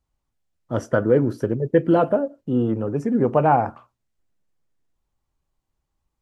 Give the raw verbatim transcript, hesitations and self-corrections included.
Hasta luego, usted le mete plata y no le sirvió para nada.